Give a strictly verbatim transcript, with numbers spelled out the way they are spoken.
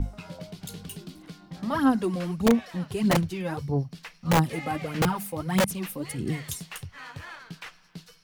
Mahadum mbụ nke Nigeria bụ na Ibadan n'afọ nineteen forty-eight.